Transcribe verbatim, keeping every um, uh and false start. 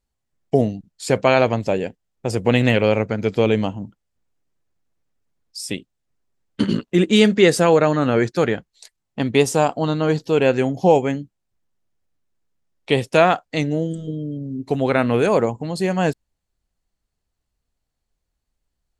¡Pum! Se apaga la pantalla. O sea, se pone en negro de repente toda la imagen. Sí. Y, y empieza ahora una nueva historia. Empieza una nueva historia de un joven que está en un como grano de oro. ¿Cómo se llama eso?